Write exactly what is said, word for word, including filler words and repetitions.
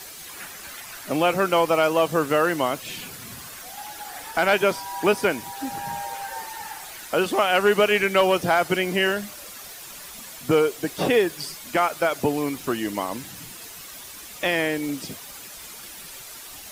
and let her know that I love her very much. And I just, listen, I just want everybody to know what's happening here. The the kids got that balloon for you, Mom. And